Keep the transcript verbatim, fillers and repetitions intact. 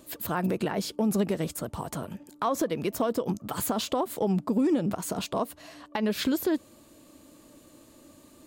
Fragen wir gleich unsere Gerichtsreporterin. Außerdem geht es heute um Wasserstoff, um grünen Wasserstoff. Eine Schlüssel